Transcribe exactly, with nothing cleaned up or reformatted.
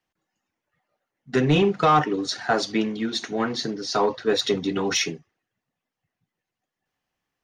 The name Carlos has been used once in the Southwest Indian Ocean.